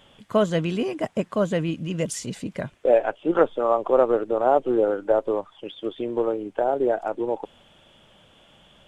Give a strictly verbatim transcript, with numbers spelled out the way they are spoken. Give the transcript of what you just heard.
Cosa vi lega e cosa vi diversifica? Eh, a Tsipras non ho ancora perdonato di aver dato il suo simbolo in Italia ad uno